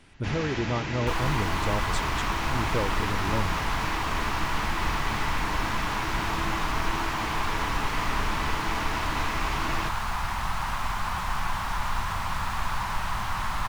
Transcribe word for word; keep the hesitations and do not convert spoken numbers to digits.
But Harry did not know any of his officers, and he felt a little lonely.